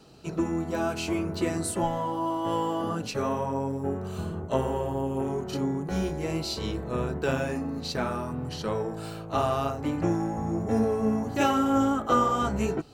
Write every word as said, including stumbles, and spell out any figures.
哈利路亚，寻见所求。哦，主你筵席何等享受！哈利路亚，哈利路亚。